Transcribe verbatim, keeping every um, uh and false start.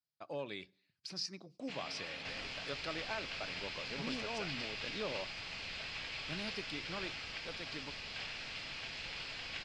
oli sellaisia niinku kuva-C D:itä, jotka oli älppärin kokoisia. Niin on muuten, joo. Ja ne jotenkin, ne oli jotenkin,